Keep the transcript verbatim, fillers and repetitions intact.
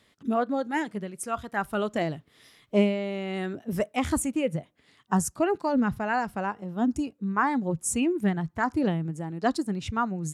מאוד מאוד מהר כדי לצלוח את ההפעלות האלה. ואיך עשיתי את זה? אז קודם כל, מהפעלה להפעלה, הבנתי מה הם רוצים ונתתי להם את זה. אני יודעת שזה נשמע מוזר,